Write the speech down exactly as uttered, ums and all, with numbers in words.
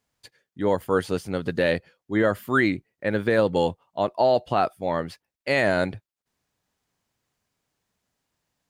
your first listen of the day. We are free and available on all platforms, and